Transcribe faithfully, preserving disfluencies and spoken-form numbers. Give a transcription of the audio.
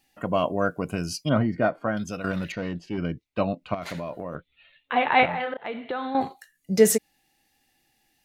about work with his, you know, he's got friends that are in the trades too. They don't talk about work. I, I, I, I don't disagree.